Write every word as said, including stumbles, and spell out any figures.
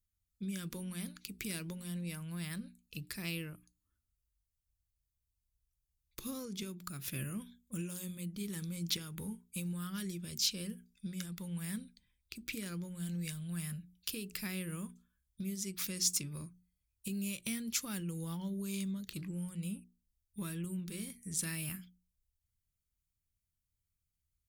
mia abongwen ki pyerabongwen wiye angwen i Cairo. Paul Job Kafero oloyo medila me Jabo i mwaka alip achiel mia abongwen ki pyerabongwen wiye angwen ki Cairo Music Festival. Inge en chwalo wako wer ma kilwongo ni Walumbe Zaya.